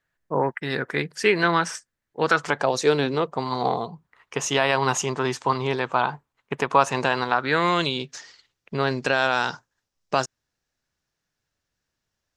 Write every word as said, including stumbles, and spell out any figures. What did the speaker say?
Ok, ok. Sí, no más otras precauciones, ¿no? Como que si haya un asiento disponible para que te puedas sentar en el avión y no entrar a